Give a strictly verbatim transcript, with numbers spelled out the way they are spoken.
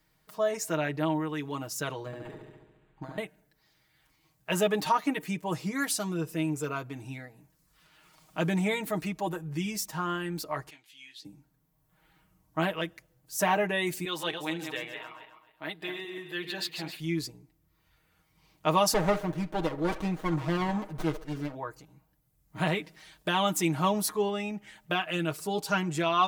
place that I don't really want to settle in, right? As I've been talking to people, here are some of the things that I've been hearing. I've been hearing from people that these times are confusing, right? Like Saturday feels like Wednesday now, right? They, they're just confusing. I've also heard from people that working from home just isn't working, right? Balancing homeschooling and a full-time job